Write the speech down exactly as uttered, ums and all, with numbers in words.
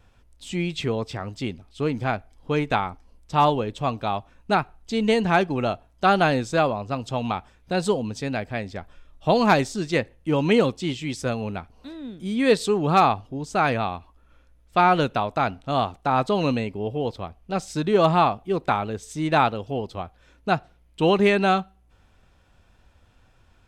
需求强劲，所以你看辉达、超微创高。那今天台股了，当然也是要往上冲嘛。但是我们先来看一下鸿海事件有没有继续升温啊？嗯，一月十五号，胡塞哈发了导弹啊，打中了美国货船。那十六号又打了希腊的货船。那昨天呢？